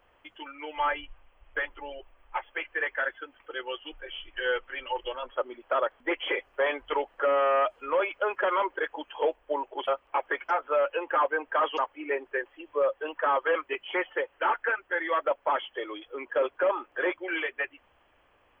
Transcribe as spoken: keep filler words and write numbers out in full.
titlul numai pentru aspectele care sunt prevăzute și uh, prin ordonanța militară. De ce? Pentru că noi încă n-am trecut hopul cu afectează, încă avem cazuri la file intensivă, încă avem decese. Dacă în perioada Paștelui încălcăm regulile de